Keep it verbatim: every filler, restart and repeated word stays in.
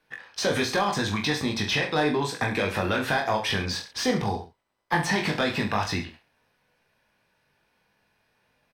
So for starters, we just need to check labels and go for low-fat options. Simple. And take a bacon butty.